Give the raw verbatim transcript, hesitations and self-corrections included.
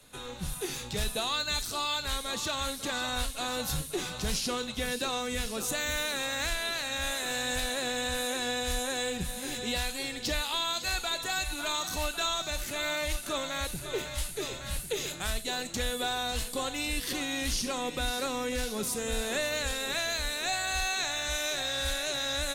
گدان خانمشان کرد که شد گدای حسین. یقین که عاقبتت را خدا به خیر کند، اگر که وقت کنی خویش را برای حسین.